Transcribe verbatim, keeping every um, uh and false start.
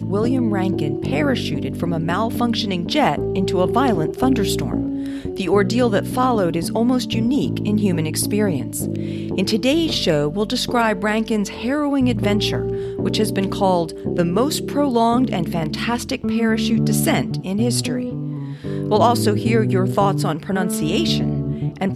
William Rankin parachuted from a malfunctioning jet into a violent thunderstorm. The ordeal that followed is almost unique in human experience. In today's show, we'll describe Rankin's harrowing adventure, which has been called the most prolonged and fantastic parachute descent in history. We'll also hear your thoughts on pronunciation and